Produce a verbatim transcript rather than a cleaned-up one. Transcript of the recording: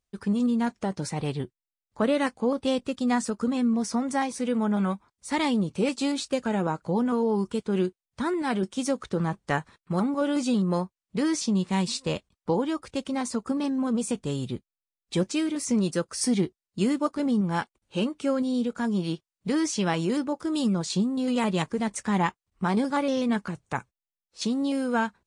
国になったとされる。これら肯定的な側面も存在するものの、サライに定住してからは功能を受け取る単なる貴族となったモンゴル人もルーシに対して暴力的な側面も見せている。ジョチウルスに属する遊牧民が辺境にいる限り、ルーシは遊牧民の侵入や略奪から免れ得なかった。侵入は